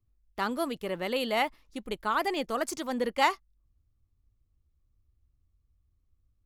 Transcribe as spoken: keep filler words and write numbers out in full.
தங்கம் விக்கிற விலையில இப்படி காதணிய தொலைச்சிட்டு வந்திருக்க.